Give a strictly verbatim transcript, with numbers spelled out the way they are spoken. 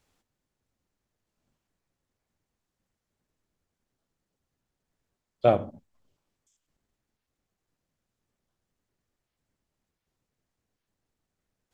ครับ